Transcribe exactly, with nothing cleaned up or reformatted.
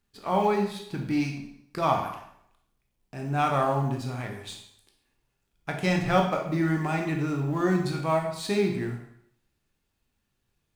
is always to be God and not our own desires. I can't help but be reminded of the words of our Savior